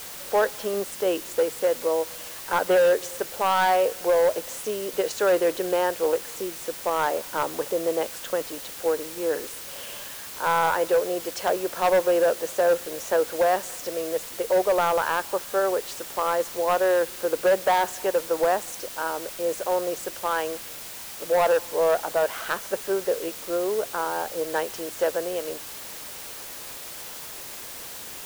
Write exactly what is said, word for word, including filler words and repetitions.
fourteen states, they said, will uh, their supply will exceed, their, sorry, their demand will exceed supply um, within the next twenty to forty years. Uh, I don't need to tell you probably about the south and the southwest. I mean, this, the Ogallala Aquifer, which supplies water for the breadbasket of the west, um, is only supplying water for about half the food that it grew uh, in nineteen seventy. I mean,